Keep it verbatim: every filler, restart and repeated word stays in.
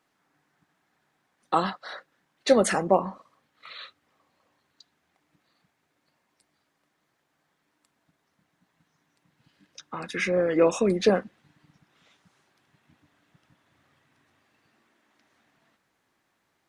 啊，这么残暴。啊，就是有后遗症。